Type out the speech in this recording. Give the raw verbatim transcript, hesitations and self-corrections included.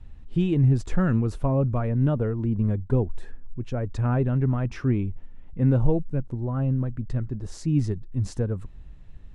He in his turn was followed by another leading a goat, which I tied under my tree, in the hope that the lion might be tempted to seize it instead of